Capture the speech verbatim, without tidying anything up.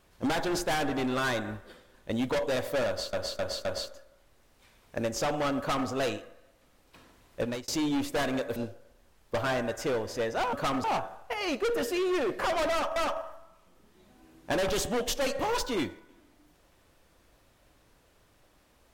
Imagine standing in line and you got there first, first, first, first. And then someone comes late and they see you standing at the behind the till, says, oh, comes, oh, hey, good to see you, come on up, up. And they just walk straight past you.